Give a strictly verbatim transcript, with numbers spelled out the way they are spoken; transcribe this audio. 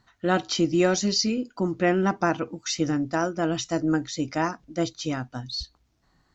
L'arxidiòcesi comprèn la part occidental de l'estat mexicà de Chiapas.